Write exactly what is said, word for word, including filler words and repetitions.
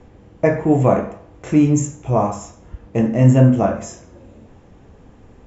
Aquavite Cleanz Plus, and Enzyplex.